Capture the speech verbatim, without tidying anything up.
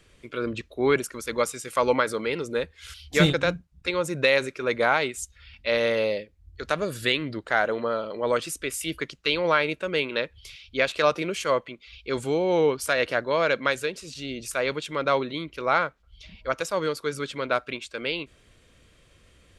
por exemplo, de cores que você gosta, você falou mais ou menos, né? E eu Sim. acho que até tem umas ideias aqui legais. É... Eu tava vendo, cara, uma, uma loja específica que tem online também, né? E acho que ela tem no shopping. Eu vou sair aqui agora, mas antes de, de sair eu vou te mandar o link lá. Eu até salvei umas coisas, vou te mandar a print também.